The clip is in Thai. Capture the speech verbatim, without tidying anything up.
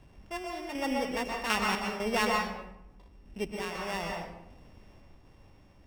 ช่วงนี้มันวันหยุดราชการหรือยังหยุดยาวเลย